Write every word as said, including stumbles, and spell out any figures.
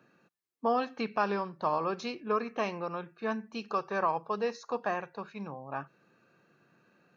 Molti paleontologi lo ritengono il più antico teropode scoperto finora.